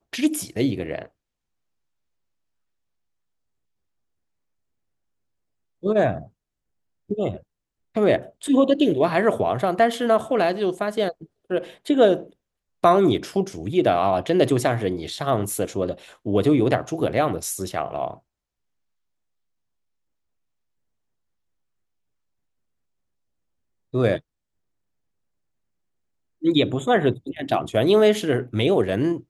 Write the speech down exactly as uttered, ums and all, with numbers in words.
知己的一个人。对对对，最后的定夺还是皇上，但是呢，后来就发现，就是这个帮你出主意的啊，真的就像是你上次说的，我就有点诸葛亮的思想了。对，也不算是逐渐掌权，因为是没有人